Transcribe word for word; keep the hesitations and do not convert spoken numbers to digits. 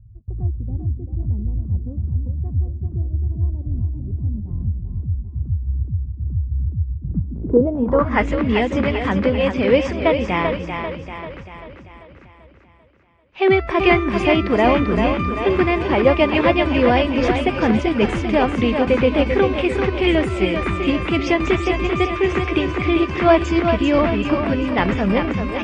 호박 기다림 끝에 만난 가족, 복잡한 풍경에 차마 말을 잊지 못한다. 보는 이도 가슴 미어지는 감동의 재회 순간이다. 해외 파견 무사히 돌아온 분의 흥분한 반려견의 환영리와 잉글리십 세컨즈 넥스트 업 리도데데데 크롬캐스트 켈로스 딥 캡션 칠 세팅즈 풀스크린 클릭 투어즈 비디오 미국 군 남성은